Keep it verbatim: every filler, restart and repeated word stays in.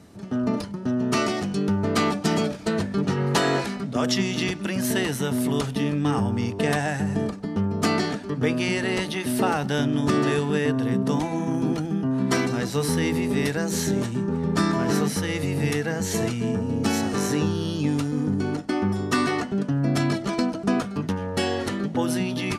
Dote de princesa, flor de mal me quer, bem querer de fada no meu edredom. Mas só sei viver assim, mas só sei viver assim, sozinho. Pose de